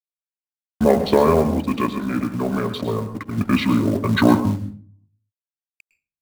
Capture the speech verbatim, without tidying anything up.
Mount Zion was a designated no man's land between Israel and Jordan.